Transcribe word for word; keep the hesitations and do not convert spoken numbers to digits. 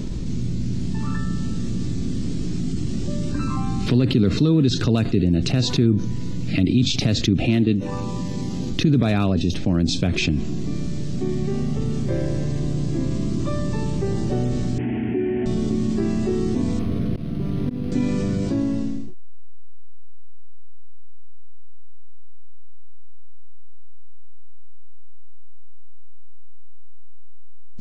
Follicular fluid is collected in a test tube, and each test tube handed to the biologist for inspection.